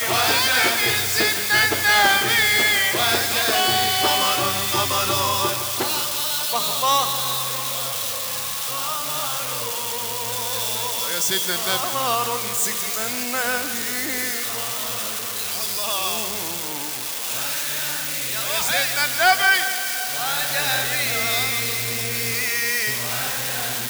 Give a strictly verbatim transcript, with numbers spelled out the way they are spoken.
سيدنا النبي قمر سيدنا النبي الله يا سيدنا النبي